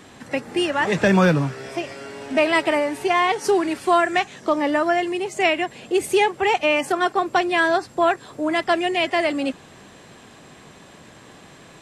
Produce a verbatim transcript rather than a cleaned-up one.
Perspectivas. Ahí está el modelo, ¿no? Sí. Ven la credencial, su uniforme con el logo del ministerio y siempre eh, son acompañados por una camioneta del ministerio.